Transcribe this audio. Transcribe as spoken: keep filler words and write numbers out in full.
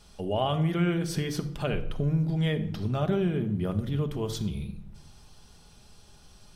왕위를 세습할 통궁의 누나를 며느리로 두었으니